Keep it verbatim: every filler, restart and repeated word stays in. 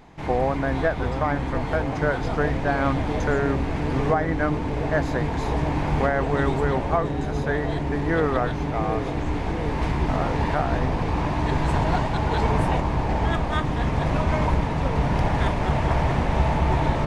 And then get the train from Fenchurch Street down to Rainham, Essex, where we will hope to see the Eurostars. Okay.